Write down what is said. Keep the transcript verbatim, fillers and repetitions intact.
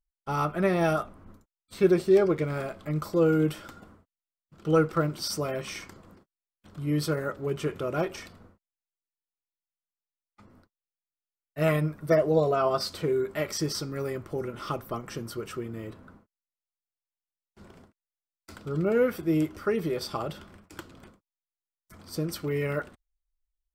Um, in our header here, we're going to include blueprint slash user widget.h, and that will allow us to access some really important H U D functions which we need. Remove the previous H U D, since we're